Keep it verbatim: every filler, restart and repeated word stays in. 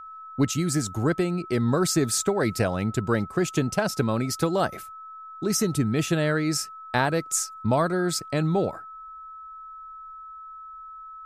which uses gripping, immersive storytelling to bring Christian testimonies to life. Listen to missionaries, addicts, martyrs, and more.